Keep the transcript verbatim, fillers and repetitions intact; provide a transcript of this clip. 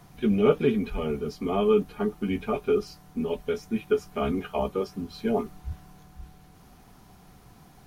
Im nördlichen Teil des Mare Tranquillitatis, nordwestlich des kleinen Kraters Lucian.